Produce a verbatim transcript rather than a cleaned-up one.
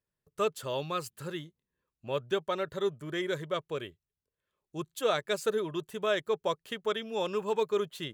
ଗତ ଛଅ ମାସ ଧରି ମଦ୍ୟପାନ ଠାରୁ ଦୂରେଇ ରହିବା ପରେ, ଉଚ୍ଚ ଆକାଶରେ ଉଡ଼ୁଥିବା ଏକ ପକ୍ଷୀ ପରି ମୁଁ ଅନୁଭବ କରୁଛି।